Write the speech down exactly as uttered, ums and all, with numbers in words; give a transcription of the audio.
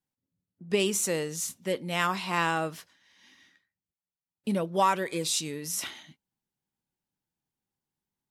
bases that now have, you know, water issues,